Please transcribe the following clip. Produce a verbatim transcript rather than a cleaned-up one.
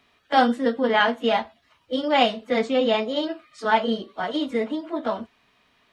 更是不了解。因为这些原因，所以我一直听不懂